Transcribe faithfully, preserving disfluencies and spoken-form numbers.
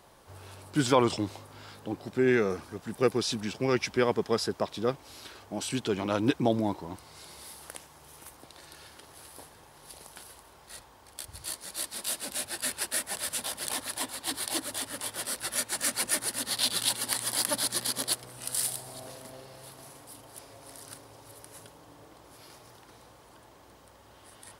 plus vers le tronc. Donc couper euh, le plus près possible du tronc, récupérer à peu près cette partie-là. Ensuite, il y en a nettement moins, quoi.